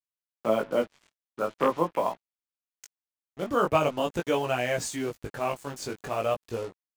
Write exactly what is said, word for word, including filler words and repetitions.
But that's, that's pro football. Remember about a month ago when I asked you if the conference had caught up to